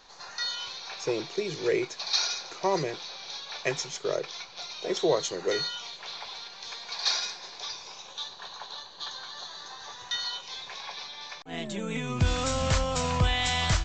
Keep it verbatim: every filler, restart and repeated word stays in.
saying please rate, comment, and subscribe. Thanks for watching, everybody. Where do you go?